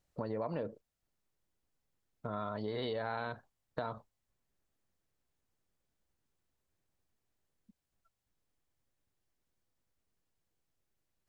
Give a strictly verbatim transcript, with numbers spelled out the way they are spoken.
mà vừa bấm được. À, vậy thì à, sao?